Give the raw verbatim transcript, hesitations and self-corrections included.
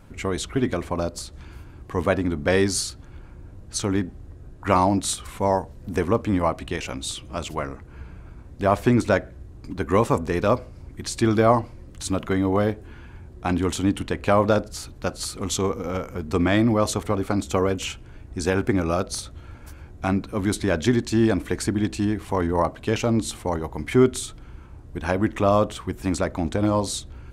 Shore is critical for that, providing the base, solid grounds for developing your applications as well. There are things like the growth of data. It's still there. It's not going away. And you also need to take care of that. That's also a, a domain where software-defined storage is helping a lot. And obviously agility and flexibility for your applications, for your compute, with hybrid cloud, with things like containers.